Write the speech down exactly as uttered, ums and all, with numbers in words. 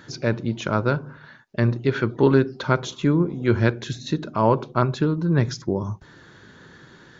at each other, and if a bullet touched you, you had to sit out until the next war.